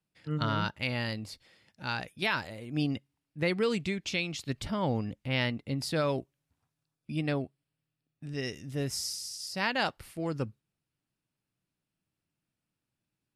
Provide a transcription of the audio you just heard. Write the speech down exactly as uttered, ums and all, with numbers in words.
Mm-hmm. Uh, and uh, yeah, I mean, they really do change the tone. And, and so, you know, the, the setup for the